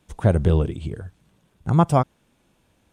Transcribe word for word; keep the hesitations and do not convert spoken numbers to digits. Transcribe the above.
credibility here. I'm not talking